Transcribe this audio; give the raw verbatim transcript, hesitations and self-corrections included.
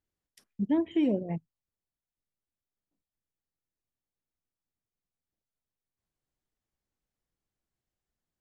好像是有诶。